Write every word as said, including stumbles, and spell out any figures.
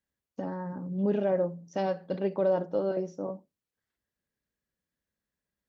O sea, muy raro. O sea, recordar todo eso.